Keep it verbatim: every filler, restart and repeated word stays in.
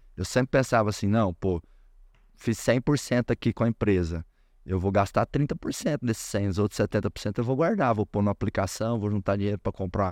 Eu sempre pensava assim, não, pô, fiz cem por cento aqui com a empresa. Eu vou gastar trinta por cento desses cem, os outros setenta por cento eu vou guardar, vou pôr na aplicação, vou juntar dinheiro para comprar